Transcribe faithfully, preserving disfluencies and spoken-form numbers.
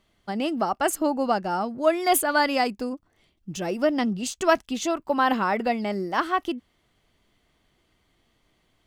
ಮನೆಗ್ ವಾಪಸ್ ಹೋಗೋವಾಗ ಒಳ್ಳೆ ಸವಾರಿ ಆಯ್ತು. ಡ್ರೈವರ್ ನಂಗಿಷ್ಟವಾದ್ ಕಿಶೋರ್ ಕುಮಾರ್ ಹಾಡ್ಗಳ್ನೆಲ್ಲ ಹಾಕಿದ್.